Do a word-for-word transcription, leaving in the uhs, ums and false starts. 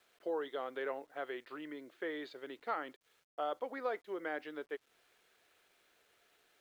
Porygon. They don't have a dreaming phase of any kind, uh, but we like to imagine that they